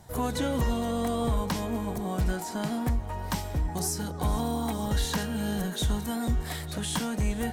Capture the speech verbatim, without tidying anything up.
过就和我的疼，我是我是说的，都说你别